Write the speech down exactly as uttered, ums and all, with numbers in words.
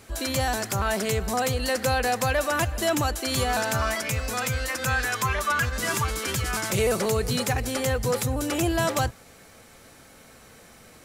मतिया काहे भइल गड़बड़ बात मतिया हे हो जीजाजी एगो सुनी लबत